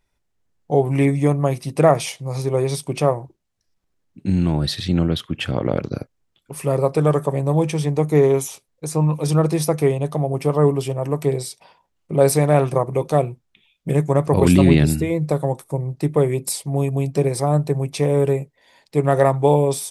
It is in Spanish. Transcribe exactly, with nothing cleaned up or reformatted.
Oblivion Mighty Trash, no sé si lo hayas escuchado. No, ese sí no lo he escuchado, la verdad. Uf, la verdad te lo recomiendo mucho, siento que es, es un, es un artista que viene como mucho a revolucionar lo que es la escena del rap local. Viene con una propuesta muy Oblivion. distinta, como que con un tipo de beats muy, muy interesante, muy chévere, tiene una gran voz.